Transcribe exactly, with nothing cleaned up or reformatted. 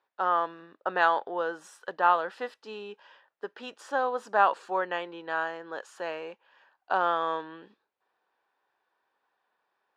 um, amount was a dollar fifty. The pizza was about four ninety-nine, let's say. Um,